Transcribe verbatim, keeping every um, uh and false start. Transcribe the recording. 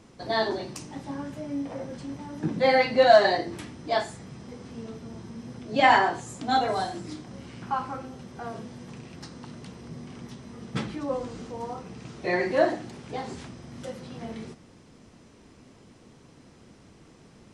Natalie? A thousand over two thousand. Very good. Yes? fifty over one hundred. Yes. Another one. Um, um, two over four. Very good. Yes? fifteen over